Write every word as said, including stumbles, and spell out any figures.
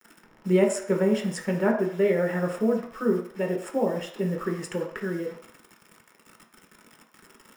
The excavations conducted there have afforded proof that it flourished in the prehistoric period.